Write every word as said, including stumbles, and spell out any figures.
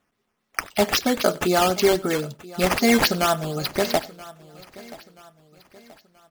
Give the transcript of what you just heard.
Experts of geology agree, yesterday's tsunami was different.